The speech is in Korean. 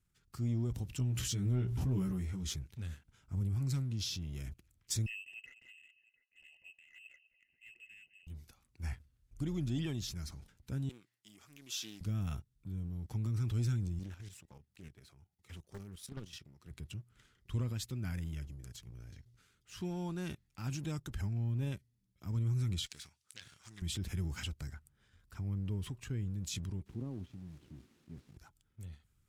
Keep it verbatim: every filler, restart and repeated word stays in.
그 이후에 법정 투쟁을 홀로 외로이 해오신 네. 아버님 황상기 씨의 증입니다. 네. 그리고 이제 일 년이 지나서 따님 이 황기미 씨가 뭐 건강상 더 이상 이제 일을 하실 수가 없게 돼서 계속 고열로 쓰러지시고 뭐 그랬겠죠. 돌아가시던 날의 이야기입니다. 지금은 아직 수원의 아주대학교 병원에 아버님 황상기 씨께서 네. 황기미 씨를 데리고 가셨다가 강원도 속초에 있는 집으로 돌아오시는 길이었습니다. 네.